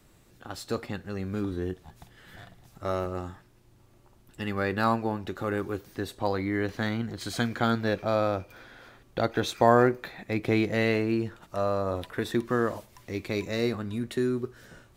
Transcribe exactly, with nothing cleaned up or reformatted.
I still can't really move it. Uh, anyway, now I'm going to coat it with this polyurethane. It's the same kind that uh, Doctor Spark, aka uh, Chris Hooper, aka on YouTube,